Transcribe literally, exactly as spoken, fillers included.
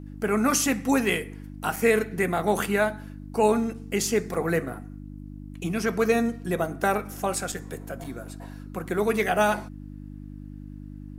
Pero no se puede hacer demagogia con ese problema y no se pueden levantar falsas expectativas, porque luego llegará